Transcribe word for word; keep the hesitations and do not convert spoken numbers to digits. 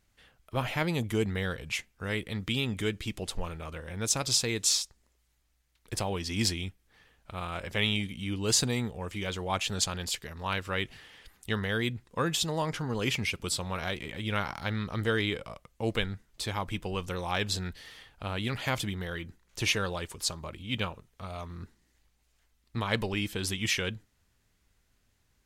about having a good marriage, right? And being good people to one another. And that's not to say it's it's always easy. Uh, if any of you, you listening, or if you guys are watching this on Instagram Live, right, you're married or just in a long-term relationship with someone, I, you know, I'm I'm very open to how people live their lives, and uh, you don't have to be married to share a life with somebody. You don't. Um, my belief is that you should.